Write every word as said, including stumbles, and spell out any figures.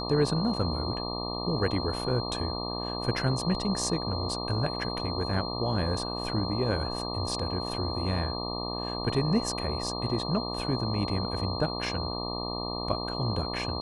There is another mode, already referred to, for transmitting signals electrically without wires through the earth instead of through the air. But in this case, it is not through the medium of induction, but conduction.